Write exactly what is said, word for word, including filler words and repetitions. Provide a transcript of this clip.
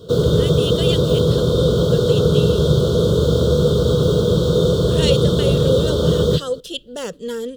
คืนนี้ก็ยังเห็นทำตัวปกติดีใครจะไปรู้ล่ะว่าเขาคิดแบบนั้น